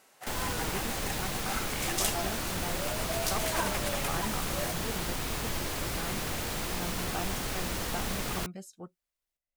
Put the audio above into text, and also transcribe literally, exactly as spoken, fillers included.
Bist, wo